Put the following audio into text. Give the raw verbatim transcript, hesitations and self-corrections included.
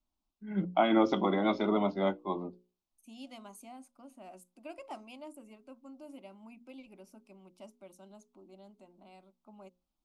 Ay, no, se podrían hacer demasiadas cosas. Sí, demasiadas cosas. Creo que también hasta cierto punto sería muy peligroso que muchas personas pudieran tener como